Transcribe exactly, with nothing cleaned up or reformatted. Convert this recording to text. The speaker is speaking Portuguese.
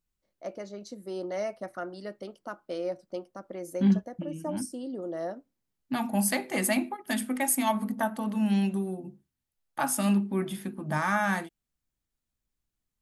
É que a gente vê, né, que a família tem que estar perto, tem que estar presente, até para esse Uhum. auxílio, né? Não, com certeza, é importante, porque assim, óbvio que tá todo mundo passando por dificuldade,